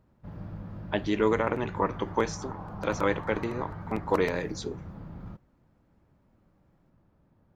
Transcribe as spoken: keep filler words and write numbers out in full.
Allí lograron el cuarto puesto tras haber perdido con Corea del Sur.